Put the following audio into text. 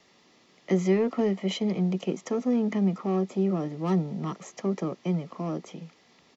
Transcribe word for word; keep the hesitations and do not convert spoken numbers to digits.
A zero coefficient indicates total income equality while one marks total inequality.